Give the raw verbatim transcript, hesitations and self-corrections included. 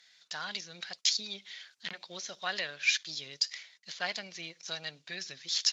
da die Sympathie eine große Rolle spielt. Es sei denn, Sie so einen Bösewicht